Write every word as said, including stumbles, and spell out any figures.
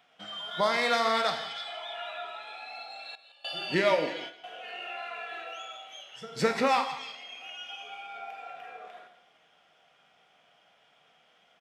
My Lord. Yo. The clock.